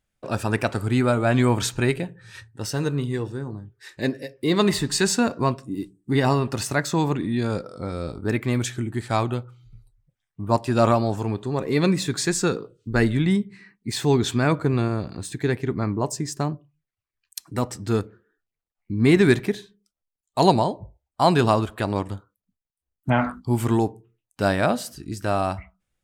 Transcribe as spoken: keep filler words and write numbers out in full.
Van de categorie waar wij nu over spreken, dat zijn er niet heel veel. Nee. En een van die successen, want we hadden het er straks over, je uh, werknemers gelukkig houden, wat je daar allemaal voor moet doen. Maar een van die successen bij jullie is volgens mij ook een, uh, een stukje dat ik hier op mijn blad zie staan, dat de medewerker allemaal aandeelhouder kan worden. Ja. Hoe verloopt dat juist? Is dat...